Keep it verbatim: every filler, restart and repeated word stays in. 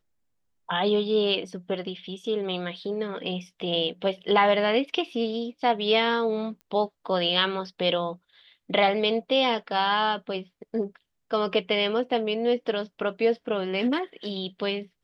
Ay, oye, súper difícil, me imagino. Este, pues la verdad es que sí sabía un poco, digamos, pero realmente acá, pues, como que tenemos también nuestros propios problemas y pues